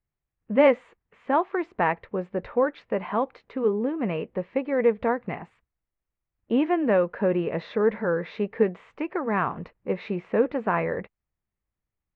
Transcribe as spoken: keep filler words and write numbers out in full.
This self-respect was the torch that helped to illuminate the figurative darkness. Even though Cody assured her she could stick around if she so desired,